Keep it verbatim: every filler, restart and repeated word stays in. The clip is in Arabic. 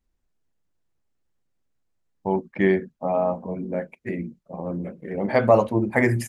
اوكي، اقول لك ايه اقول لك ايه انا بحب على طول الحاجه دي